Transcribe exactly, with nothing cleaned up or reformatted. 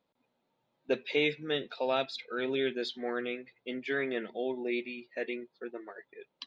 The pavement collapsed earlier this morning, injuring an old lady heading for the market.